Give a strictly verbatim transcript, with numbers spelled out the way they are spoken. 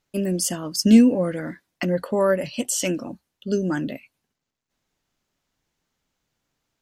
name themselves New Order and record a hit single, "Blue Monday".